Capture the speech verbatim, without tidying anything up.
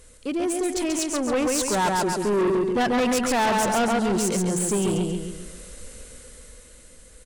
It is their taste for waste scraps of food that makes crabs of use in the sea.